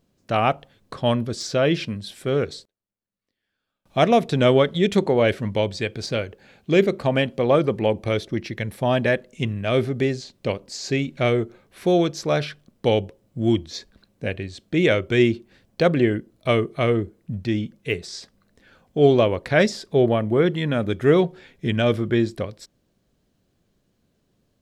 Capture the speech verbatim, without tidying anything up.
Start conversations first. I'd love to know what you took away from Bob's episode. Leave a comment below the blog post, which you can find at innovabiz.co forward slash Bob Woods. That is B O B W O O D S. All lowercase, all one word, you know the drill, innovabiz.co